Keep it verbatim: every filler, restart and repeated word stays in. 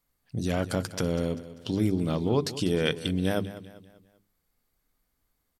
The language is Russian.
Я как-то плыл на лодке, и меня